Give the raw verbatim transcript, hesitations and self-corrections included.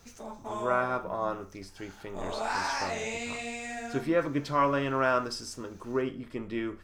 grab on with these three fingers and strum the guitar. So if you have a guitar laying around, this is something great you can do.